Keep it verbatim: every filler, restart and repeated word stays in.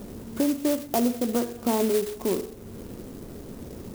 Princess Elizabeth Primary School.